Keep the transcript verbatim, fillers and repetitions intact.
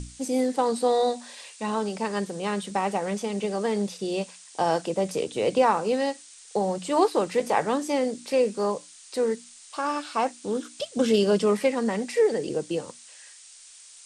心放松，然后你看看怎么样去把甲状腺这个问题，呃，给它解决掉。因为我据我所知，甲状腺这个就是它还不并不是一个就是非常难治的一个病。